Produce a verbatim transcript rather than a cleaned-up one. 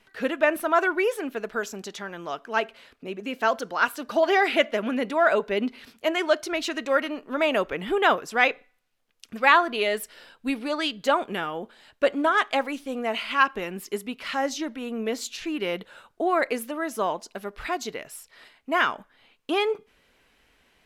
Could have been some other reason for the person to turn and look. Like maybe they felt a blast of cold air hit them when the door opened and they looked to make sure the door didn't remain open. Who knows, right? The reality is we really don't know, but not everything that happens is because you're being mistreated or is the result of a prejudice. Now, in